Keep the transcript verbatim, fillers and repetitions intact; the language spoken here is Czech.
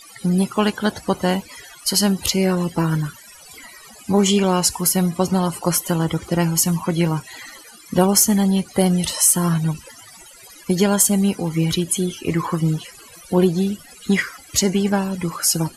Několik let poté, co jsem přijala Pána. Boží lásku jsem poznala v kostele, do kterého jsem chodila. Dalo se na ně téměř sáhnout. Viděla jsem ji u věřících i duchovních, u lidí, v nich přebývá Duch Svatý.